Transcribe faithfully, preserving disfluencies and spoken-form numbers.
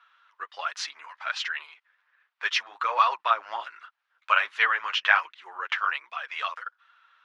replied Signor Pastrini, "that you will go out by one, but I very much doubt you are returning by the other."